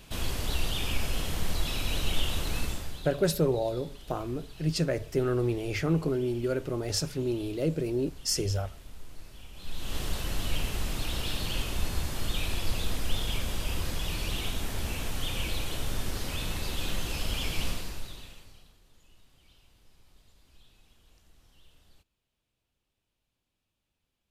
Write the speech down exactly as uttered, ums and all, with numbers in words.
Per questo ruolo, Pham ricevette una nomination come migliore promessa femminile ai premi César.